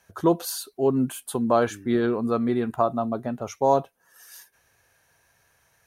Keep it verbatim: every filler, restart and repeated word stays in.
Clubs und zum Beispiel unser Medienpartner Magenta Sport.